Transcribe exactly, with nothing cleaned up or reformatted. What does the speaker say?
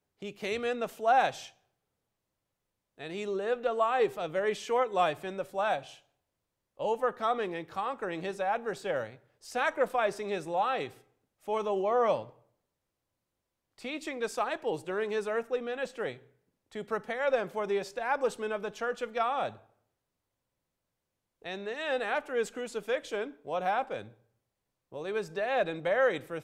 He came in the flesh, and He lived a life, a very short life in the flesh, overcoming and conquering His adversary, sacrificing His life for the world, teaching disciples during His earthly ministry to prepare them for the establishment of the church of God. And then, after His crucifixion, what happened? Well, He was dead and buried for